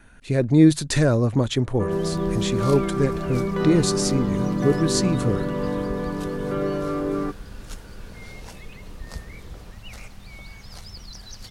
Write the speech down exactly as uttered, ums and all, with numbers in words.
She had news to tell of much importance, and she hoped that her dear Cecilia would receive her.